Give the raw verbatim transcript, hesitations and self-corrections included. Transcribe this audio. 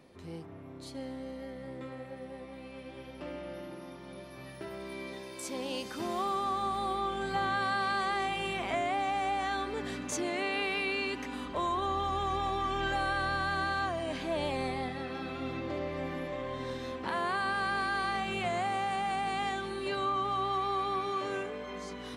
picture. Take all I am, take all I have. I am yours